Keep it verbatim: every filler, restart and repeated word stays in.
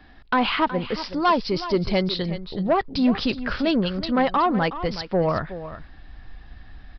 I haven't the slightest intention. What do you keep clinging to my arm like this for?